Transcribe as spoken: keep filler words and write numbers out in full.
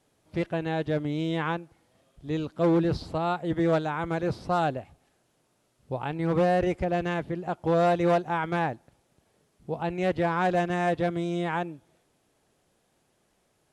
وفقنا جميعا للقول الصائب والعمل الصالح، وأن يبارك لنا في الأقوال والأعمال، وأن يجعلنا جميعا